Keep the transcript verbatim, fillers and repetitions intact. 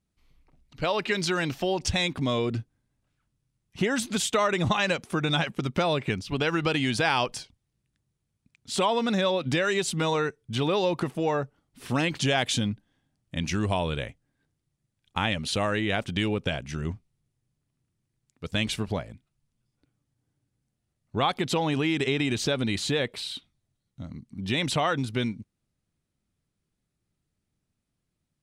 Pelicans are in full tank mode. Here's the starting lineup for tonight for the Pelicans with everybody who's out. Solomon Hill, Darius Miller, Jahlil Okafor, Frank Jackson, and Jrue Holiday. I am sorry you have to deal with that, Jrue. But thanks for playing. Rockets only lead eighty to seventy-six. Um, James Harden's been